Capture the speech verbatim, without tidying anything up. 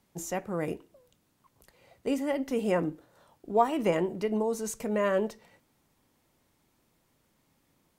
separate. They said to him, "Why then did Moses command